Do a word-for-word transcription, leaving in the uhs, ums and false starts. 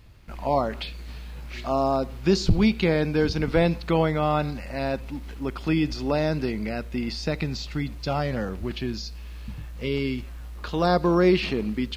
art. Uh, this weekend, there's an event going on at Laclede's Landing at the Second Street Diner, which is a collaboration between